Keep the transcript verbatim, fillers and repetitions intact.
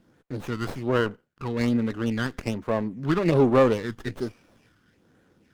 And so this is where Gawain and the Green Knight came from. We don't know who wrote it. it it's a